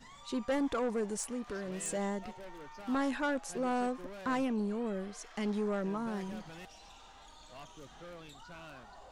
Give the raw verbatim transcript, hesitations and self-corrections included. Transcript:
She bent over the sleeper and said, "My heart's love, I am yours, and you are mine." Off to a curling time.